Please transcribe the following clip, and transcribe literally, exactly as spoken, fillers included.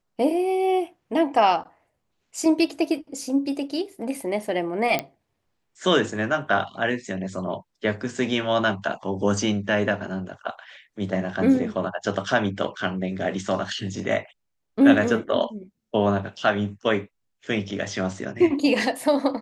ええなんか、神秘的、神秘的ですね、それもね。そうですね。なんか、あれですよね。その、逆杉もなんか、こう、ご神体だかなんだか、みたいな感じで、うん。こう、なんかちょっと神と関連がありそうな感じで、なんかうんうんちょっと、うん。こう、なんか神っぽい雰囲気がしますよね。雰囲気が、そう。